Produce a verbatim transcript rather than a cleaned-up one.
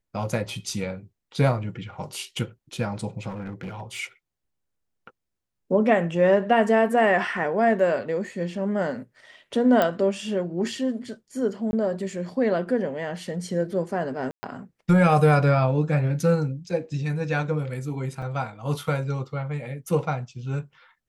然后再去煎，这样就比较好吃，就这样做红烧肉就比较好吃。我感觉大家在海外的留学生们，真的都是无师自自通的，就是会了各种各样神奇的做饭的办法。对啊，对啊，对啊，我感觉真的在以前在家根本没做过一餐饭，然后出来之后突然发现，哎，做饭其实